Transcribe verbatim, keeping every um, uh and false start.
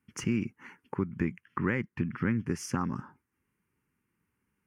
tea could be great to drink this summer.